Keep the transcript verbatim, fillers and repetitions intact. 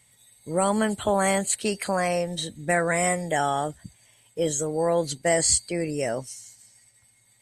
Roman Polanski claims Barrandov is the world's best studio.